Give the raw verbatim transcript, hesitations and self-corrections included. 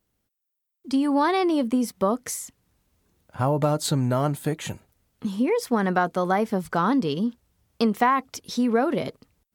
Do you want any of these books? How about some nonfiction? Here's one about the life of Gandhi. In fact, he wrote it.